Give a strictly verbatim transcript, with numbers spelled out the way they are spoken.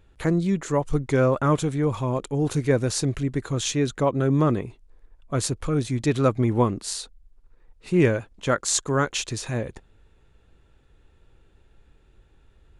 Can you drop a girl out of your heart altogether simply because she has got no money? I suppose you did love me once." Here Jack scratched his head.